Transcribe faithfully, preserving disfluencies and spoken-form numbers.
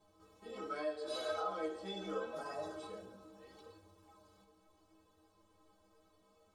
Can you imagine that? I mean, can you imagine?